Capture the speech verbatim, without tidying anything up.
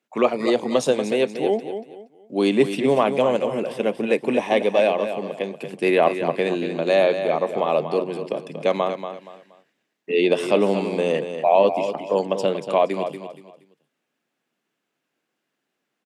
كل واحد ياخد مثلا المية بتوعه ويلف بيهم على الجامعه من اولها لاخرها، كل كل حاجه بقى يعرفوا مكان الكافيتيريا، يعرفوا مكان الملاعب، يعرفهم على الدورمز بتاعت الجامعه، يدخلهم قاعات، يشرح لهم مثلا القاعه دي مت-